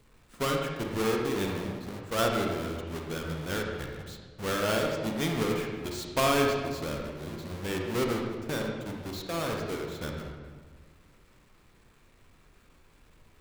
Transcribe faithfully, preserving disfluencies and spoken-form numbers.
French could wear the Indians and fraternized with them in their camps, whereas the English despised the savages and made little attempt to disguise their sentiment.